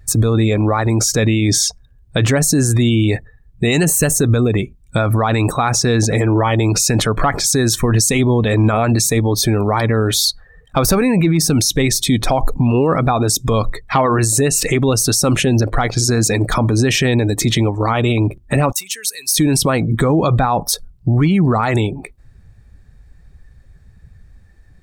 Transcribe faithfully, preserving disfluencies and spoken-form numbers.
Accessibility in Writing Studies addresses the, the inaccessibility of writing classes and writing center practices for disabled and non-disabled student writers. I was hoping to give you some space to talk more about this book, how it resists ableist assumptions and practices in composition and the teaching of writing, and how teachers and students might go about rewriting